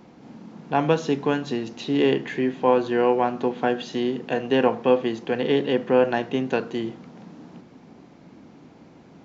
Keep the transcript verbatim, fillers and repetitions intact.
Number Sequence is T eight three four zero one two five C and date of birth is twenty eight April nineteen thirty